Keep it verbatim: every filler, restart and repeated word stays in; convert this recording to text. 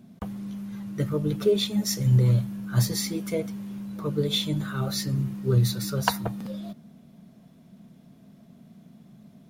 The publications in the associated publishing houses were successful.